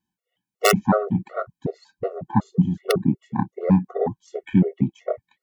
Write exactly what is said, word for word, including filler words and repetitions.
They found a cactus in the passenger's luggage at the airport security check.